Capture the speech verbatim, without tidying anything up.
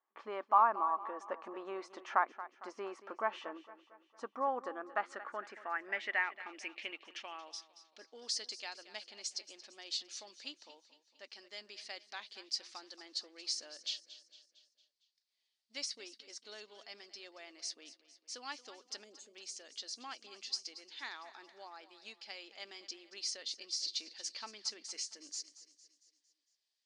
clear biomarkers that can be used to track disease progression, to broaden and better quantify measured outcomes in clinical trials, but also to gather mechanistic information from people that can then be fed back into fundamental research. This week is Global M N D Awareness Week, so I thought dementia researchers might be interested in how and why the U K M N D Research Institute has come into existence.